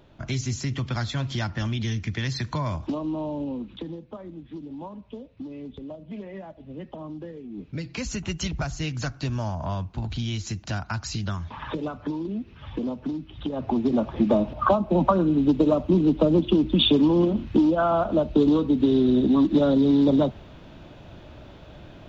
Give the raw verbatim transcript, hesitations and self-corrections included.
Et c'est cette opération qui a permis de récupérer ce corps. Non, non, ce n'est pas une ville morte, mais la ville est répandée. Mais qu'est-ce qui s'était-il passé exactement pour qu'il y ait cet accident? C'est la pluie, c'est la pluie qui a causé l'accident. Quand on parle de la pluie, vous savez qu'ici chez nous, il y a la période de... Il y a la